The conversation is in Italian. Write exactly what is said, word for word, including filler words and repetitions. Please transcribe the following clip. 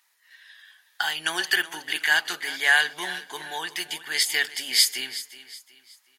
Ha inoltre pubblicato degli album con molti di questi artisti.